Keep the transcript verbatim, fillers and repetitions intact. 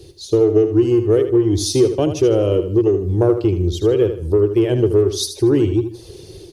So we'll read right where you see a bunch of little markings right at the end of verse three.